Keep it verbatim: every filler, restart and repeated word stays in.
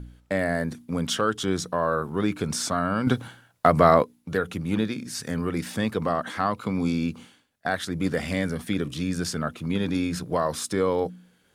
And when churches are really concerned about their communities and really think about how can we actually be the hands and feet of Jesus in our communities while still